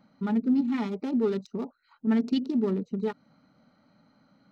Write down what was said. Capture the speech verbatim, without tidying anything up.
মানে তুমি হ্যাঁ, এটাই বলেছ। মানে ঠিকই বলেছ যে